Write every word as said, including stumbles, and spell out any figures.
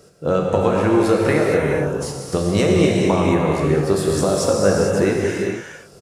považujú za priateľné. To nie je malý rozdiel, to sú zásadné veci.